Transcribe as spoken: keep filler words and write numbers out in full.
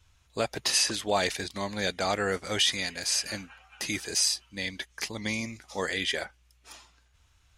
Lepidus' wife is normally a daughter of Oceanus and Tethys, named Clymene or Asia.